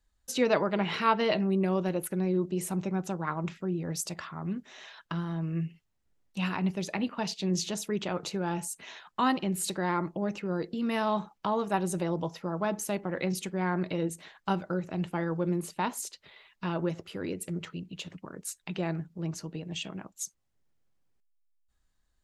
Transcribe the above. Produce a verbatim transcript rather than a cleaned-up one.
year that we're going to have it, and we know that it's going to be something that's around for years to come. Um, yeah. And if there's any questions, just reach out to us on Instagram or through our email. All of that is available through our website, but our Instagram is Of Earth and Fire Women's Fest uh, with periods in between each of the words. Again, links will be in the show notes.